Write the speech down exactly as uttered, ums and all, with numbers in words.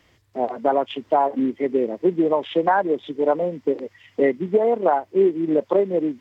eh, dalla città di Hedera. Quindi uno scenario sicuramente eh, di guerra, e il premier